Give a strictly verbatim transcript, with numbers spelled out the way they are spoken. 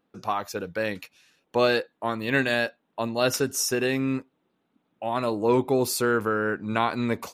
box at a bank. But on the internet, unless it's sitting on a local server, not in the